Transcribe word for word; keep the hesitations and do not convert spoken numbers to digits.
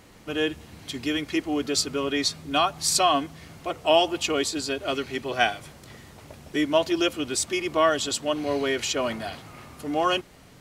Limited to giving people with disabilities not some, but all the choices that other people have. The multi-lift with the Speedy Bar is just one more way of showing that. For more